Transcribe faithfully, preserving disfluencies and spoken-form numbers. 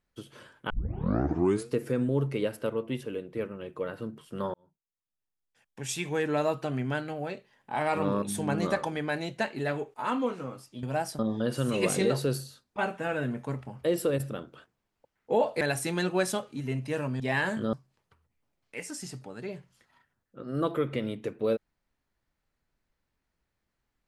Pues agarró este fémur que ya está roto y se lo entierro en el corazón, pues no. Pues sí, güey, lo adapto a mi mano, güey. Agarro No, su manita con no, mi manita y le hago, ¡vámonos! Y mi brazo no, eso no sigue vale, eso siendo es, parte ahora de mi cuerpo. eso es trampa. O me lastima el hueso y le entierro mi... Ya, No, eso sí se podría. no creo que ni te pueda.